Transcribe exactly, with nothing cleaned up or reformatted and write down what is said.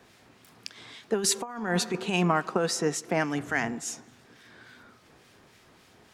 Those farmers became our closest family friends.